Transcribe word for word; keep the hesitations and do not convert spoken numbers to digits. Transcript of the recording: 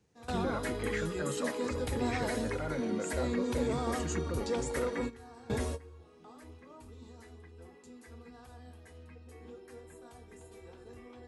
Killer Application è un software che riesce a penetrare nel mercato e a imporsi sul prodotto.